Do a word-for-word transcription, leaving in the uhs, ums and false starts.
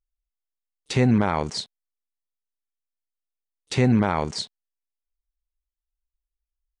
Tin mouths. Tin mouths.